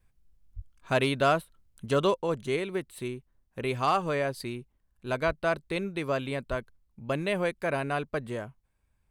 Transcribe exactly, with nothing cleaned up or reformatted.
ਹਰੀਦਾਸ, ਜਦੋਂ ਉਹ ਜੇਲ੍ਹ ਵਿੱਚ ਸੀ, ਰਿਹਾਅ ਹੋਇਆ ਸੀ, ਲਗਾਤਾਰ ਤਿੰਨ ਦੀਵਾਲੀਆਂ ਤੱਕ ਬੰਨ੍ਹੇ ਹੋਏ ਘਰਾਂ ਨਾਲ ਭੱਜਿਆ।